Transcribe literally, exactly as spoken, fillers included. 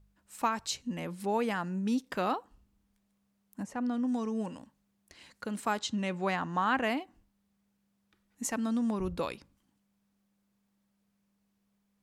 faci nevoia mică, înseamnă numărul unu. Când faci nevoia mare, înseamnă numărul doi.